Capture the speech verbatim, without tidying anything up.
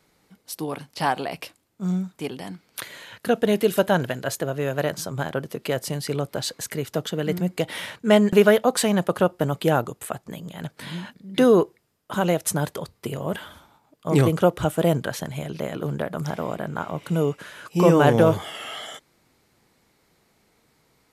stor kärlek mm. till den. Kroppen är ju till för att användas, det var vi överens om här och det tycker jag att syns i Lottas skrift också väldigt mm. mycket. Men vi var också inne på kroppen och jag-uppfattningen. Mm. Du har levt snart åttio år och jo. din kropp har förändrats en hel del under de här åren och nu kommer jo. då